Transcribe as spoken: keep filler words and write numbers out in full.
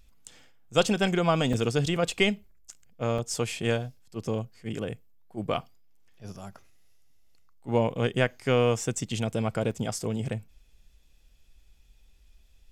Začne ten, kdo má méně z rozehřívačky, uh, což je v tuto chvíli Kuba. Je to tak. Kubo, jak uh, se cítíš na téma karetní a stolní hry?